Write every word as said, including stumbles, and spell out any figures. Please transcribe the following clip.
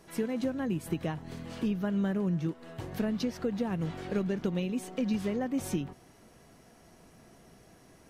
giornalistica, Ivan Marongiu, Francesco Gianu, Roberto Melis e Gisella De Sì.